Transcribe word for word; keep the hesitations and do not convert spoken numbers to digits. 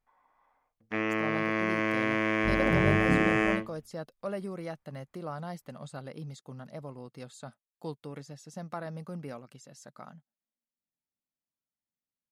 Eivätkä menneisyysvalikoitsijat ole juuri jättäneet tilaa naisten osalle ihmiskunnan evoluutiossa, kulttuurisessa sen paremmin kuin biologisessakaan.